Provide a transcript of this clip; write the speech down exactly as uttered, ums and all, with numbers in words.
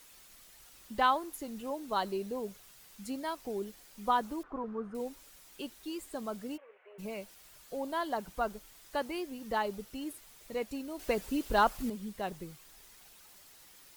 Down syndrome ਵਾਲੇ ਲੋਕ, ਜਿਨ੍ਹਾਂ ਕੋਲ ਵਾਧੂ ਕ੍ਰੋਮੋਸੋਮ ਇੱਕੀ ਸਮੱਗਰੀ ਹੁੰਦੀ ਹੈ, ਉਹਨਾਂ ਲਗਭਗ ਕਦੇ ਵੀ ਡਾਇਬਟੀਜ਼ ਰੈਟੀਨੋਪੈਥੀ ਪ੍ਰਾਪਤ ਨਹੀਂ ਕਰਦੇ।